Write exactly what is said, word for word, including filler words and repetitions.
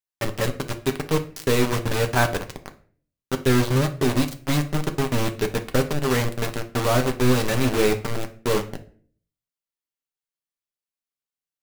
and enter the difficult stay when they have happened. But there is not the least reason to believe that the present arrangement is derivable in any way from the explosion.